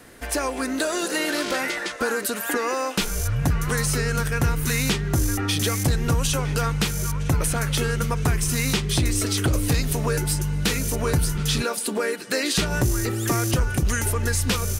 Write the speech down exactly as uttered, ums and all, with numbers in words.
Tall windows leaning back, pedal to the floor, racing like an athlete. She jumped in, no shotgun, that's action in my backseat. She said she got a thing for whips, thing for whips. She loves the way that they shine. If I drop the roof on this mug,